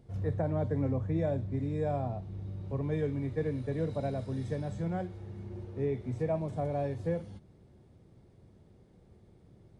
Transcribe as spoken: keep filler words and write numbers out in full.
esta nueva tecnología adquirida por medio del Ministerio del Interior para la Policía Nacional. Eh, quisiéramos agradecer